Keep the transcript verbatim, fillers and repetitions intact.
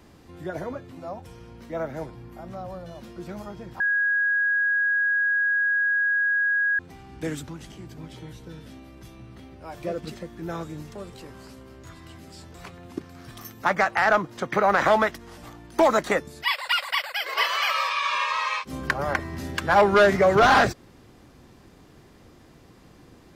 You got a helmet? No. You gotta have a helmet. I'm not wearing a helmet. There's a helmet right there. There's a bunch of kids watching our stuff. All right, gotta protect the noggin. For the kids. For the kids. I got Adam to put on a helmet for the kids. All right, now we're ready to go. Rise.